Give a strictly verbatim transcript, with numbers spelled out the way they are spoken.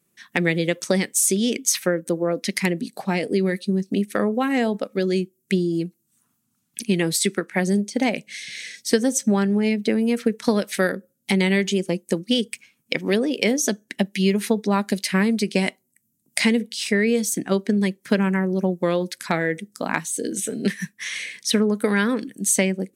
I'm ready to plant seeds for the world to kind of be quietly working with me for a while, but really be, you know, super present today. So that's one way of doing it. If we pull it for an energy like the week, it really is a, a beautiful block of time to get kind of curious and open, like put on our little world card glasses and sort of look around and say, like,